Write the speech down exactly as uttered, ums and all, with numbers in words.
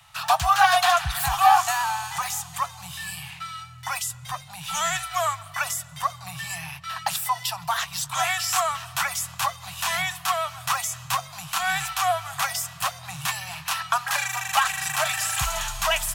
Apura nya furo. Grace brought me here. Grace brought me here. Grace brought me here. I function by His grace. Grace brought me here. Grace brought me here. Grace brought me here. I'm living by His grace. Grace.